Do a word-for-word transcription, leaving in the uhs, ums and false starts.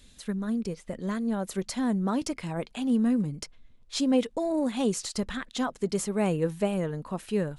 Reminded that Lanyard's return might occur at any moment, she made all haste to patch up the disarray of veil and coiffure.